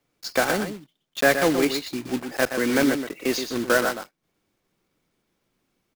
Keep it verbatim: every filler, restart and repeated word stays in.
Sky, Jack wished he would have remembered his umbrella.